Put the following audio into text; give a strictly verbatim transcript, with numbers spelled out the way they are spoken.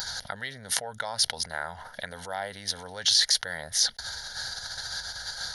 I'm reading the four Gospels now, and the varieties of religious experience.